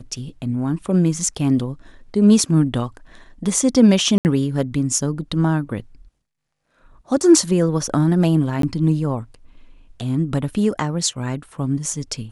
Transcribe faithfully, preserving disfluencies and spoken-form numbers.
and one from Missus Kendall to Miss Murdoch, the city missionary who had been so good to Margaret. Houghtonsville was on a main line to New York, and but a few hours' ride from the city.